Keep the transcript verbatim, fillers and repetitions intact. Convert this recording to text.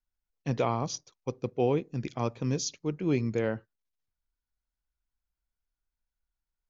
and asked what the boy and the alchemist were doing there.